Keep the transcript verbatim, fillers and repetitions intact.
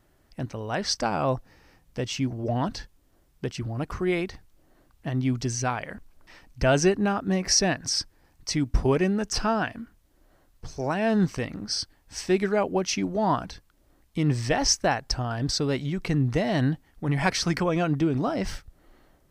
and the lifestyle that you want, that you want to create, and you desire. Does it not make sense to put in the time, plan things, figure out what you want, invest that time so that you can then, when you're actually going out and doing life,